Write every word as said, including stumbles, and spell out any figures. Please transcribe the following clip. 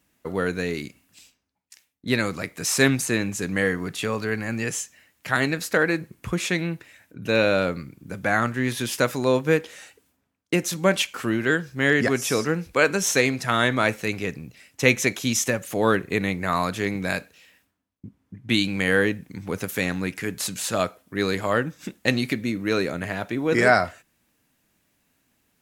where they, you know, like The Simpsons and Married with Children, and this kind of started pushing the the boundaries of stuff a little bit. It's much cruder, Married yes. with Children, but at the same time, I think it takes a key step forward in acknowledging that being married with a family could suck really hard, and you could be really unhappy with yeah. it.